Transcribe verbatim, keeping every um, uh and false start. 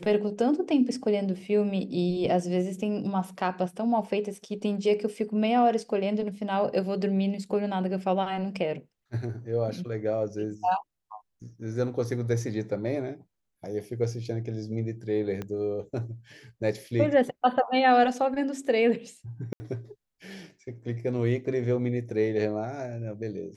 perco tanto tempo escolhendo filme e às vezes tem umas capas tão mal feitas que tem dia que eu fico meia hora escolhendo e no final eu vou dormir e não escolho nada que eu falo, ah, eu não quero. Eu acho legal, às vezes, às vezes eu não consigo decidir também, né? Aí eu fico assistindo aqueles mini trailers do Pois Netflix. é, você passa meia hora só vendo os trailers. Você clica no ícone e vê o mini trailer lá, ah, não, beleza.